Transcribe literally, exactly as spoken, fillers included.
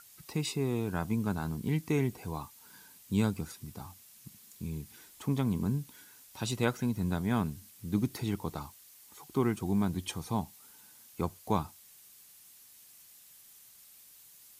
테시에 라빈과 나눈 일 대일 대화 이야기였습니다. 이 총장님은 다시 대학생이 된다면 느긋해질 거다. 속도를 조금만 늦춰서 옆과